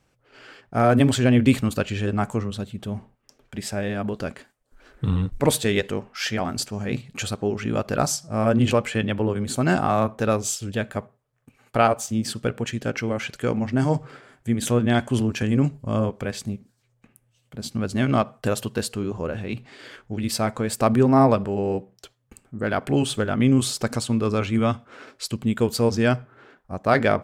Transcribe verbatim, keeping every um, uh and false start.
A nemusíš ani vdýchnuť, stačí, že na kožu sa ti to prisaje alebo tak. Mm. Proste je to šialenstvo, hej, čo sa používa teraz. A nič lepšie nebolo vymyslené a teraz vďaka práci superpočítačov a všetkého možného vymysleli nejakú zlúčeninu, presný, presnú vec neviem, no a teraz to testujú hore, hej. Uvidí sa, ako je stabilná, lebo veľa plus, veľa minus, taká sonda zažíva stupníkov Celzia a tak a